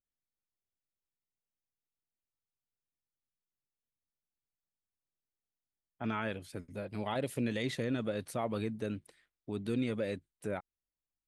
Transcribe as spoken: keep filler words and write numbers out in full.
انا عارف صدقني، وعارف ان العيشة هنا بقت صعبة جدا، والدنيا بقت